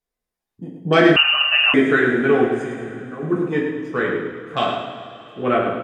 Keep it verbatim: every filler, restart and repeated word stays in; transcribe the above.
might be get traded in the middle of the season. You know, wouldn't get traded, cut, whatever.